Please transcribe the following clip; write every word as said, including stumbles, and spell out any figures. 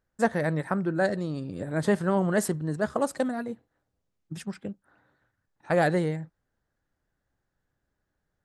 ذكر يعني الحمد لله، يعني يعني انا شايف ان هو مناسب بالنسبه لي، خلاص كمل عليه، مفيش مشكله، حاجه عاديه يعني.